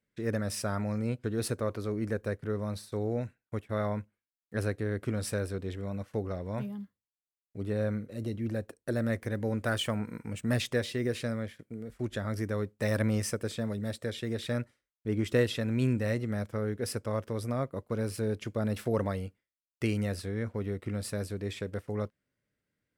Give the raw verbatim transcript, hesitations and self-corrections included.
érdemes számolni, hogy összetartozó ügyletekről van szó, hogyha ezek külön szerződésben vannak foglalva. Igen. Ugye egy-egy ügylet elemekre bontása most mesterségesen, most furcsán hangzik, de hogy természetesen, vagy mesterségesen, végülis teljesen mindegy, mert ha ők összetartoznak, akkor ez csupán egy formai tényező, hogy külön szerződésekbe foglalt.